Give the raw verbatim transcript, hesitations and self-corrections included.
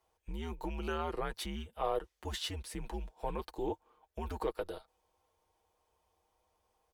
New Gumla, Ranchi ᱟᱨ ᱯᱚᱥᱪᱤᱢ ᱥᱤᱝᱵᱷᱩᱢ ᱦᱚᱱᱚᱛ ᱠᱚ ᱩᱰᱩᱠ ᱟᱠᱟᱫᱟ।